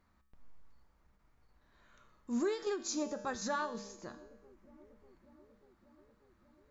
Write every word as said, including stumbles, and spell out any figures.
выключи это пожалуйста